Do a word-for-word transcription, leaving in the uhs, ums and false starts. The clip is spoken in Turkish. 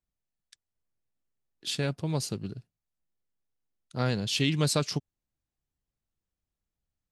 Şey yapamasa bile. Aynen. Şeyi mesela çok